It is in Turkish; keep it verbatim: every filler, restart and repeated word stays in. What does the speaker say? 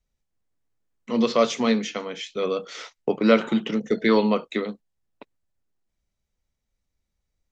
O da saçmaymış ama işte o da. Popüler kültürün köpeği olmak gibi.